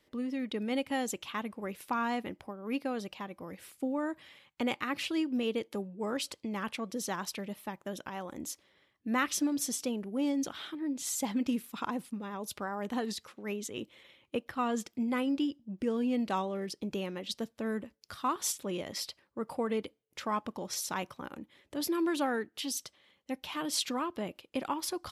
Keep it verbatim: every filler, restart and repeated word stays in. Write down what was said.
Blew through Dominica as a category five and Puerto Rico as a category four, and it actually made it the worst natural disaster to affect those islands. Maximum sustained winds, one hundred seventy-five miles per hour. That is crazy. It caused ninety billion dollars in damage, the third costliest recorded tropical cyclone. Those numbers are just, they're catastrophic. It also